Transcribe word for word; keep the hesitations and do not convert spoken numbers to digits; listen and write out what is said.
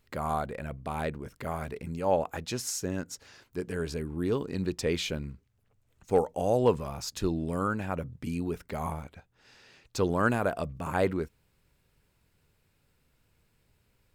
God and abide with God. And y'all, I just sense that there is a real invitation for all of us to learn how to be with God, to learn how to abide with